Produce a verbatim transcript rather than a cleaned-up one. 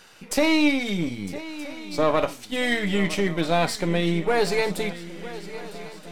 T. So I've had a few YouTubers asking me, where's the M T